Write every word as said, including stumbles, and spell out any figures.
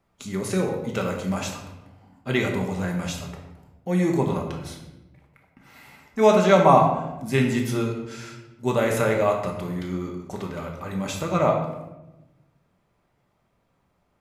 き寄せをいただきましたと。ありがとうございましたということだったんです。で、私はまあ、前日、ご大祭があったということでありましたから、